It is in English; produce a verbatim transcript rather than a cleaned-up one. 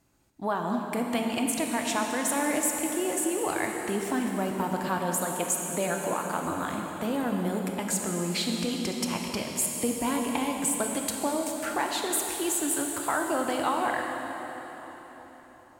Well, good thing Instacart shoppers are as picky as you are. They find ripe avocados like it's their guac on the line. They are milk expiration date detectives. They bag eggs like the twelve precious pieces of cargo they are.